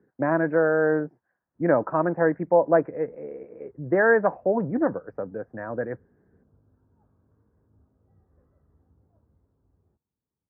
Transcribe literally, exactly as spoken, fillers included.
managers, you know, commentary people. Like, it, it, there is a whole universe of this now that if